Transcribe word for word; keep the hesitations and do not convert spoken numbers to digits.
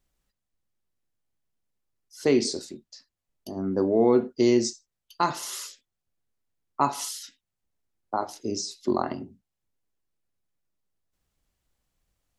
face of it. And the word is af. Af. Af is flying.